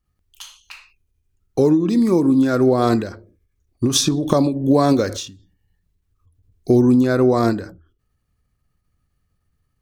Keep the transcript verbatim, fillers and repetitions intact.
Olulimi Olunyarwanda lusibuka mu ggwanga ki? Olunyarwanda